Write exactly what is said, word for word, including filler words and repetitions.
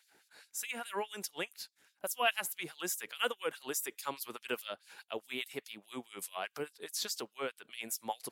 See how they're all interlinked? That's why it has to be holistic. I know the word holistic comes with a bit of a, a weird hippie woo-woo vibe, but it's just a word that means multiple